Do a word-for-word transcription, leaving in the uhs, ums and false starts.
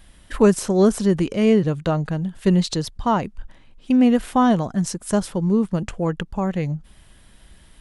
who had solicited the aid of Duncan, finished his pipe, he made a final and successful movement toward departing.